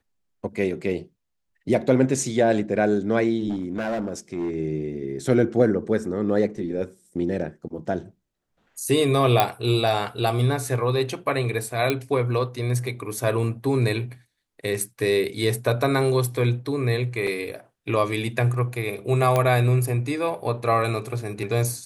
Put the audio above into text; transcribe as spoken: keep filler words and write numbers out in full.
Ok, ok. Y actualmente sí ya literal no hay nada más que solo el pueblo, pues, ¿no? No hay actividad minera como tal. Sí, no, la, la, la mina cerró. De hecho, para ingresar al pueblo tienes que cruzar un túnel, este, y está tan angosto el túnel que lo habilitan creo que una hora en un sentido, otra hora en otro sentido. Entonces,